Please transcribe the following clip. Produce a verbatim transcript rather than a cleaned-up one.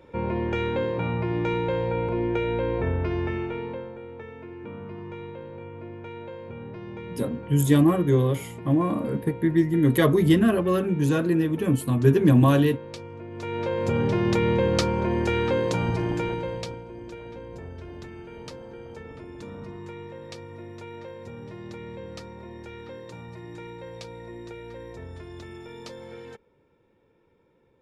Ya, düz yanar diyorlar ama pek bir bilgim yok. Ya bu yeni arabaların güzelliği ne biliyor musun abi? Dedim ya maliyet.